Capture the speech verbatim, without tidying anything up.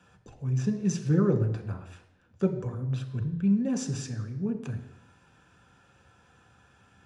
Poison is virulent enough. The barbs wouldn't be necessary, would they?